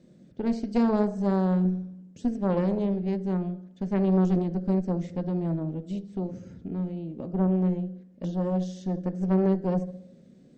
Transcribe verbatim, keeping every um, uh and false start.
która się działa za przyzwoleniem, wiedzą, czasami może nie do końca uświadomioną rodziców, no i ogromnej rzeszy tak zwanego